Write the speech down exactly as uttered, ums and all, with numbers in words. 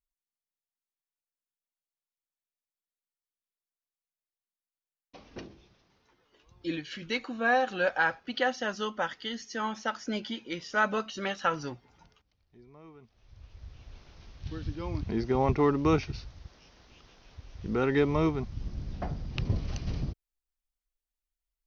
Il fut découvert le à Picassiazo par Christian Sarczynski et Sławomir Śmiercarzo. He's moving. Where's he going? He's going toward the bushes. You better get moving.